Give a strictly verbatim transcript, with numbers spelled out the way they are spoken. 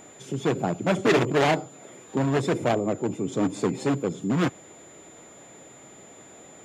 sociedade. Mas, por outro lado, quando você fala na construção de seiscentas mil